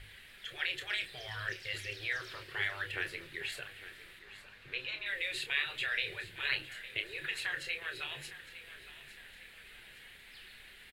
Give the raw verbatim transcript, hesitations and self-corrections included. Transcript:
twenty twenty-four is the year for prioritizing yourself. Begin your new smile journey with Byte, and you can start seeing results